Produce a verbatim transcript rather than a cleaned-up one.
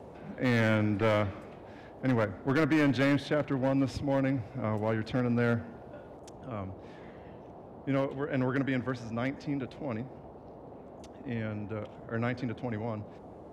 And uh, anyway, we're going to be in James chapter one this morning uh, while you're turning there. Um, you know, we're, and we're going to be in verses nineteen to twenty, and uh, or nineteen to twenty-one.